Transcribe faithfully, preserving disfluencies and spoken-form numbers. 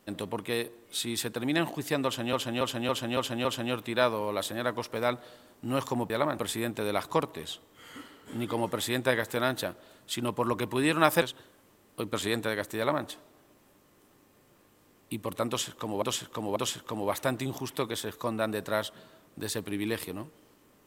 Porque si se termina enjuiciando al señor, señor, señor, señor, señor, señor Tirado o la señora Cospedal, no es como el presidente de las Cortes, ni como presidente de Castilla-La Mancha, sino por lo que pudieron hacer hoy presidente de Castilla-La Mancha. Y, por tanto, es como, como, como bastante injusto que se escondan detrás de ese privilegio, ¿no?